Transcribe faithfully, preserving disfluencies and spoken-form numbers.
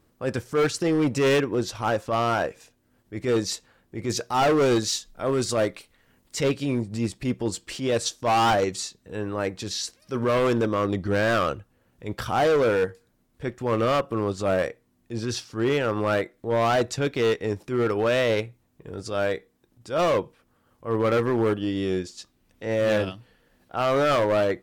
like the first thing we did was high five, because because I was I was like taking these people's P S fives and like just throwing them on the ground, and Kyler picked one up and was like, "Is this free?" And I'm like, "Well, I took it and threw it away." And it was like, "Dope," or whatever word you used, and yeah. I don't know, like